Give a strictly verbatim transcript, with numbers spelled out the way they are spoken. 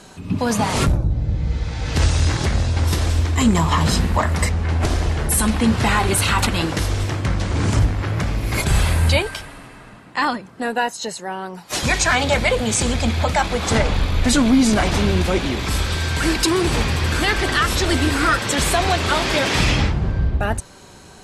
What was that? I know how you work. Something bad is happening. Jake? Allie. No, that's just wrong. You're trying to get rid of me so you can hook up with Drew. There's a reason I didn't invite you. What are you doing? Claire could actually be hurt. There's someone out there. Bad.